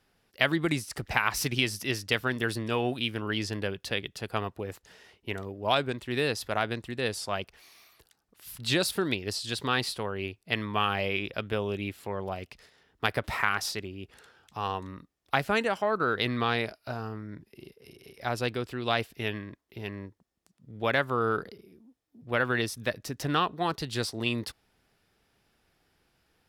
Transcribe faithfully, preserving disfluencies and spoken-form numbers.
everybody's capacity is is different. There's no even reason to to to come up with, you know, well, I've been through this, but I've been through this. Like, f- just for me, this is just my story and my ability for like my capacity. Um, I find it harder in my um as I go through life in in whatever whatever it is that to, to not want to just lean